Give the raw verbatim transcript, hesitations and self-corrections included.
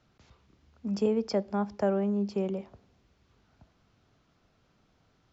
девять одна второй недели